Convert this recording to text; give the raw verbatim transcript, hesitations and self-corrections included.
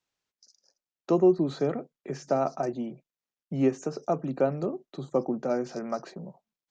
Todo tu ser está allí, y estás aplicando tus facultades al máximo.